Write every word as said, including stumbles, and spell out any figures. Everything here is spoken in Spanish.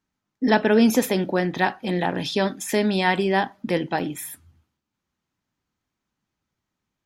La provincia se encuentra en la región semiárida del país.